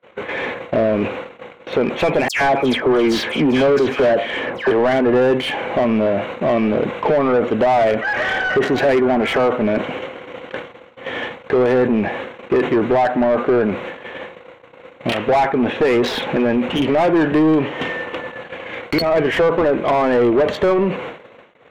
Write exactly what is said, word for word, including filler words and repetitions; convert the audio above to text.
Um, so something happens where you, you notice that the rounded edge on the on the corner of the die, this is how you want to sharpen it. Go ahead and get your black marker and uh, blacken the face, and then you can either do you can either sharpen it on a whetstone